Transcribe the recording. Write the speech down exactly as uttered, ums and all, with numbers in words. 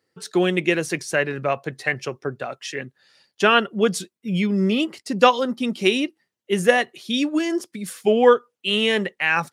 It's going to get us excited about potential production. John, what's unique to Dalton Kincaid is that he wins before and after